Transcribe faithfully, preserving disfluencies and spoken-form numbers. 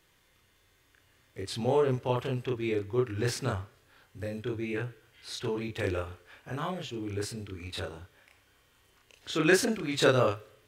It's more important to be a good listener than to be a storyteller. And how much do we listen to each other? So listen to each other